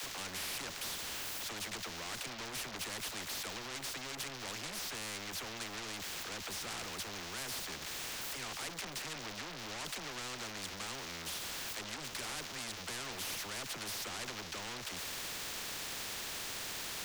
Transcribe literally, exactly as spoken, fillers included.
on ships so that you get the rocking motion, which actually accelerates the engine. Well, he's saying it's only really reposado, it's only rested. You know, I contend when you're walking around on these mountains and you've got these barrels strapped to the side of a donkey,